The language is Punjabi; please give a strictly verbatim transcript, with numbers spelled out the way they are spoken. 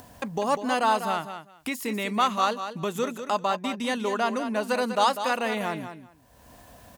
ਮੈਂ ਬਹੁਤ ਨਾਰਾਜ਼ ਹਾਂ ਕਿ ਸਿਨੇਮਾ ਹਾਲ ਬਜ਼ੁਰਗ ਆਬਾਦੀ ਦੀਆਂ ਲੋੜਾਂ ਨੂੰ ਨਜ਼ਰਅੰਦਾਜ਼ ਕਰ ਰਹੇ ਹਨ।